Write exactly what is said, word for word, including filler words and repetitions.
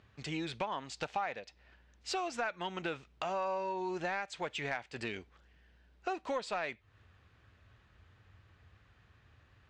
to use bombs to fight it. So is that moment of, oh, that's what you have to do. Of course, I